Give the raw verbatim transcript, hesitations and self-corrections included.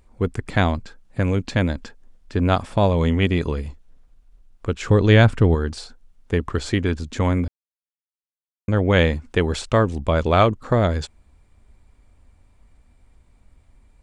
with the Count and Lieutenant did not follow immediately, but shortly afterwards they proceeded to join them. On their way, they were startled by loud cries